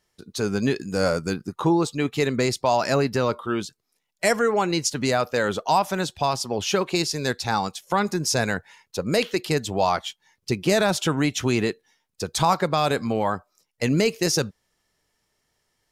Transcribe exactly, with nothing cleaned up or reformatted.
to the new, the, the, the coolest new kid in baseball, Elly De La Cruz. Everyone needs to be out there as often as possible, showcasing their talents front and center to make the kids watch, to get us to retweet it, to talk about it more, and make this a